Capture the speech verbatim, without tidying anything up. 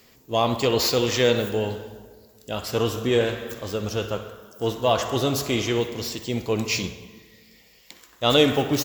vám tělo selže nebo nějak se rozbije a zemře, tak váš pozemský život prostě tím končí. Já nevím, pokud